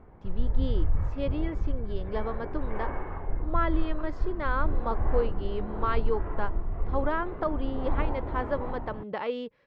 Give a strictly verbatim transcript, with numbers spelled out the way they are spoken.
ꯇꯤꯚꯤꯒꯤ ꯁꯦꯔꯤꯌꯦꯜꯁꯤꯡ ꯌꯦꯡꯂꯕ ꯃꯇꯨꯡꯗ ꯃꯥꯂꯦꯝ ꯑꯁꯤꯅ ꯃꯈꯣꯏꯒꯤ ꯃꯥꯌꯣꯛꯇ ꯊꯧꯔꯥꯡ ꯇꯧꯔꯤ ꯍꯥꯏꯅ ꯊꯥꯖꯕ ꯃꯇꯝꯗ ꯑꯩ